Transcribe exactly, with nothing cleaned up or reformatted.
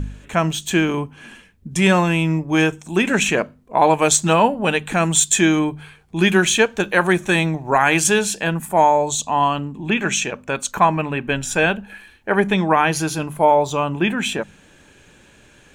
comes to dealing with leadership. All of us know when it comes to leadership that everything rises and falls on leadership. That's commonly been said. Everything rises and falls on leadership.